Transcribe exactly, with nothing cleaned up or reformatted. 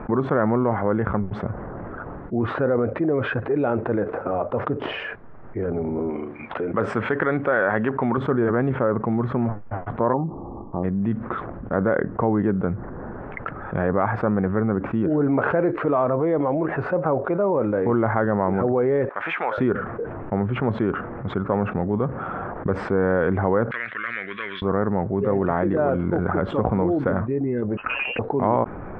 بروسر يعمل له حوالي خمسة، والسرامنتينا مش هتقل عن ثلاثة اعتقدش يعني م... بس الفكرة انت هجيب كومبرسور ياباني، فالكومبرسور محترم هيديك اداء قوي جدا، هيبقى احسن من الفيرنا بكتير. والمخارج في العربية معمول حسابها وكده ولا ايه؟ كل حاجة معمول. هوايات مفيش مواسير، هو مفيش مواسير، مواسير طبعا مش موجودة، بس الهوايات طبعا كلها موجودة والزراير موجودة والعالي والسخنة والساعة الدنيا بت... اه